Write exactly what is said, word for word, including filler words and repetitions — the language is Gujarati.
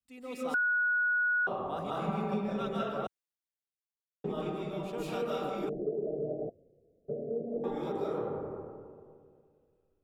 માહિતી